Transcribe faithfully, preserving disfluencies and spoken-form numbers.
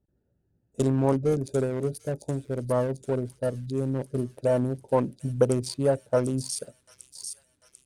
El molde del cerebro está conservado por estar lleno el cráneo con breccia caliza.